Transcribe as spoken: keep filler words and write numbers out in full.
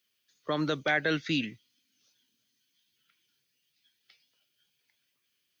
From the battlefield.